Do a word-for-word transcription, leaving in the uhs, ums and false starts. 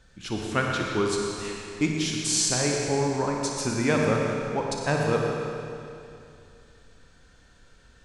Which all friendship was, each should say or write to the other whatever